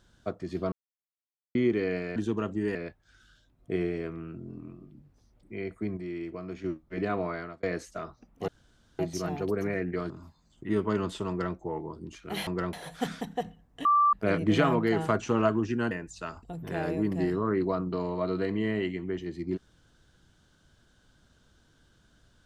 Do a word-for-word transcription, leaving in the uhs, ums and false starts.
Infatti si fanno dire di sopravvivere e, e quindi quando ci vediamo è una festa, poi eh si certo. mangia pure meglio. Io poi non sono un gran cuoco, sinceramente. Un gran... eh, diciamo diventa... che faccio la cucina densa, okay, eh, quindi okay. poi quando vado dai miei che invece si